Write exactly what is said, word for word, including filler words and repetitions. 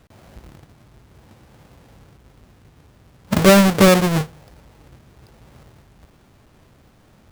да удали